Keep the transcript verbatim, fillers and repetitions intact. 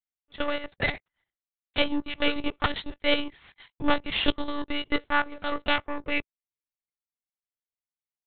your ass back. And you get maybe get punched in the face. You might get shook a little bit. This time you know it's got from baby.